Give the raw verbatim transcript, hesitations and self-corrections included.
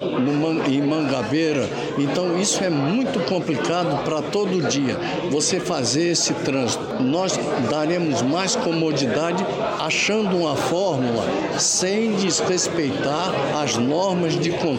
em Mangabeira, então isso é muito complicado para todo dia, você fazer esse trânsito. Nós daremos mais comodidade achando uma fórmula sem desrespeitar as normas de controle.